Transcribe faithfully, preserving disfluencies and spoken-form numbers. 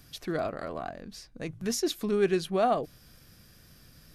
throughout our lives. Like, this is fluid as well.